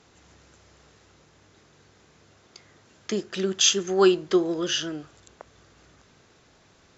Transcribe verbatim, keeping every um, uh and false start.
ты ключевой должен